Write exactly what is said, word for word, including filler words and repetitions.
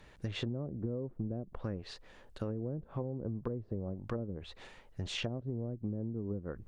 They should not go from that place till they went home embracing like brothers, and shouting like men delivered.